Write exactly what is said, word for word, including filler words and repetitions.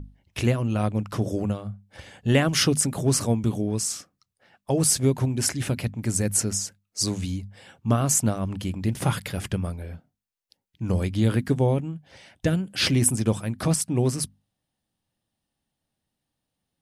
Kläranlagen und Corona, Lärmschutz in Großraumbüros, Auswirkungen des Lieferkettengesetzes sowie Maßnahmen gegen den Fachkräftemangel. Neugierig geworden? Dann schließen Sie doch ein kostenloses